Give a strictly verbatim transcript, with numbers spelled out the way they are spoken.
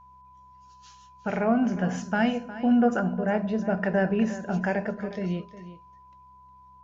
Per raons d'espai, un dels ancoratges va quedar vist encara que protegit.